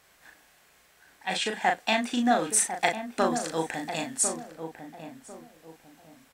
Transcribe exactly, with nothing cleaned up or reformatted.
I should have empty nodes at both open ends.